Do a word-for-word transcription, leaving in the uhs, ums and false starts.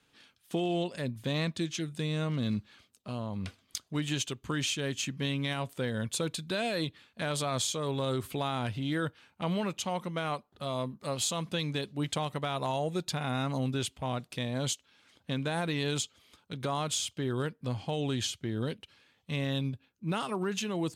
full advantage of them, and um, we just appreciate you being out there. And so today, as I solo fly here, I want to talk about uh, uh, something that we talk about all the time on this podcast, and that is God's Spirit, the Holy Spirit, and not original with